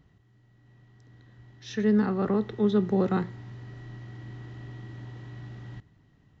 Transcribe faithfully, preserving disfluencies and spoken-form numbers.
ширина ворот у забора